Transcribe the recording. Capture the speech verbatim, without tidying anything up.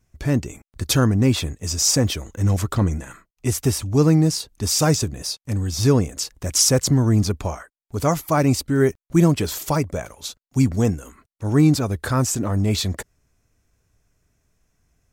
pending. Determination is essential in overcoming them. It's this willingness, decisiveness, and resilience that sets Marines apart. With our fighting spirit, we don't just fight battles, we win them. Marines are the constant our nation